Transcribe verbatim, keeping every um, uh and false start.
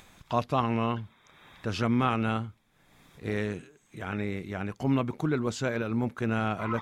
قاطعنا، تجمعنا، يعني يعني قمنا بكل الوسائل الممكنة التي